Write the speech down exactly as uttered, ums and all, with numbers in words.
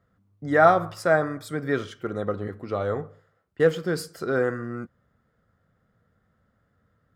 Ja wypisałem w sumie dwie rzeczy, które najbardziej mnie wkurzają. Pierwsze to jest... Um...